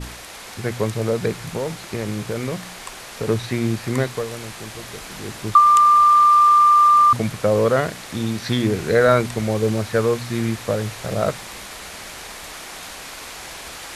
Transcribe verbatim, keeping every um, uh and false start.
de consolas de Xbox y de Nintendo, pero sí, sí me acuerdo en el tiempo que de tu computadora y sí, eran como demasiados C Ds para instalar.